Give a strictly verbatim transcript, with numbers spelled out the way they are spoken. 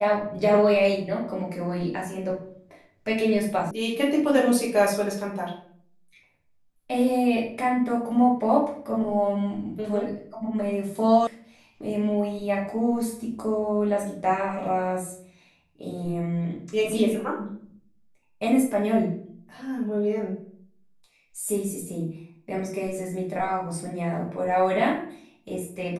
ya, ya voy ahí, ¿no? Como que voy haciendo pequeños pasos. ¿Y qué tipo de música sueles cantar? Eh, canto como pop, como, mm, Ujú. fol- como medio folk, eh, muy acústico, las guitarras. em, ¿Y en qué sí, es idioma? en español. Ah, muy bien. Sí, sí, sí. Digamos que ese es mi trabajo soñado por ahora. Este,